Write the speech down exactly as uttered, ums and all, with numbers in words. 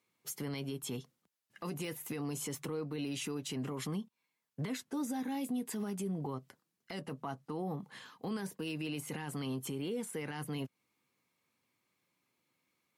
собственно, детей. В детстве мы с сестрой были еще очень дружны. Да что за разница в один год? Это потом у нас появились разные интересы, разные...